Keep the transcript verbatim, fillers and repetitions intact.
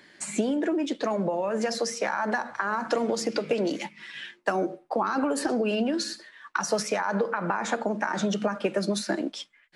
Síndrome de trombose associada à trombocitopenia. Então, coágulos sanguíneos associado a baixa contagem de plaquetas no sangue.